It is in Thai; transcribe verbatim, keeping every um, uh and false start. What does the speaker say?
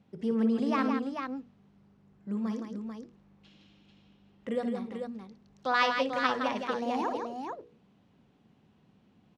พิมพ์วันนี้หรือยังหรือยังรู้ไหมรู้ไหมเรื่องนั้นเรื่องนั้นกลายเป็นข่าวใหญ่ไปแล้ว